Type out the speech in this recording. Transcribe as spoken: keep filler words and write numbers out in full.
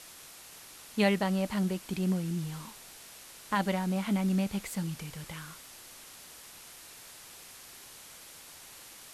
열방의 방백들이 모이며 아브라함의 하나님의 백성이 되도다.